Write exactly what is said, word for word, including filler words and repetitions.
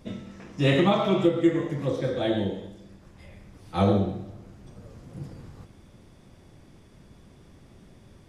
যে একমাত্র যোগ্য ব্যক্তি পুরস্কার পাইব আৰু